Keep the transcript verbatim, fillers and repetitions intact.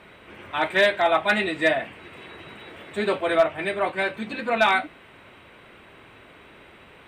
आखे कालापानी ने जे चुइदो परिवार फाइने ब्रखे तुइतुली प्रला